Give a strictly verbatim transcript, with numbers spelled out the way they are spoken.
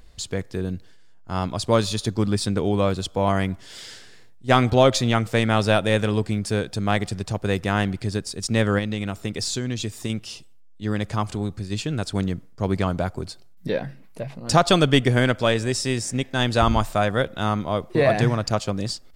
respected. And um, I suppose it's just a good listen to all those aspiring young blokes and young females out there that are looking to to make it to the top of their game, because it's it's never ending. And I think as soon as you think you're in a comfortable position, that's when you're probably going backwards. Yeah, definitely. Touch on the Big Kahuna, please. This is, nicknames are my favourite. Um, I, yeah. I do want to touch on this.